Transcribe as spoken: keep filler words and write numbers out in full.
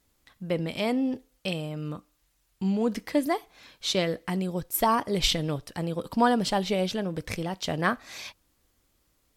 במעין אמ, מוד כזה של אני רוצה לשנות. אני, כמו למשל שיש לנו בתחילת שנה,